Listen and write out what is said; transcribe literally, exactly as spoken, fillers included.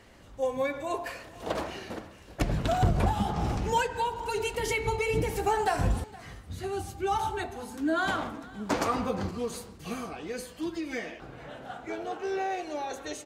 O moj Bog! O, o, moj Bog, pojdite že in pobirite se vendar! Se vas sploh ne poznam. Ampak gospa, jaz tudi ne. Ja, no glej, no, a ste